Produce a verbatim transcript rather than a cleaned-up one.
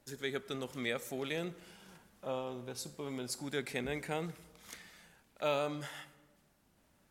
Ich habe dann noch mehr Folien. Äh, wäre super, wenn man es gut erkennen kann. Ähm,